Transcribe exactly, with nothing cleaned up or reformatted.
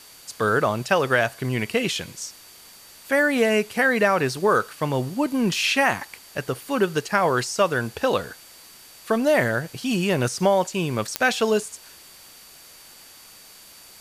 spurred on telegraph communications. Ferrier carried out his work from a wooden shack at the foot of the tower's southern pillar. From there, he and a small team of specialists